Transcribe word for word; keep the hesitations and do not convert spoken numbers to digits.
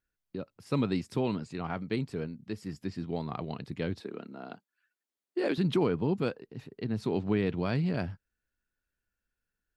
you know, some of these tournaments, you know, I haven't been to, and this is this is one that I wanted to go to, and uh, yeah, it was enjoyable, but in a sort of weird way, yeah.